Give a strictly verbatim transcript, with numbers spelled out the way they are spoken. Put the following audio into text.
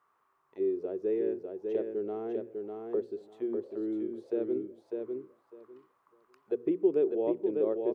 is Isaiah, is Isaiah chapter nine, chapter nine, verses two verses through two seven. seven. The people that the walked people in that darkness